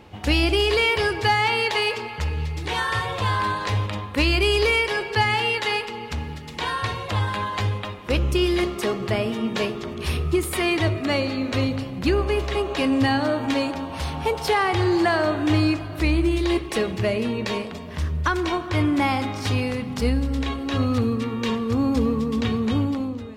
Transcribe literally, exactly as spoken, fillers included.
Pretty little baby, pretty little baby, pretty little baby. You say that maybe you'll be thinking of me and try to love me, pretty little baby. I'm hoping that you do.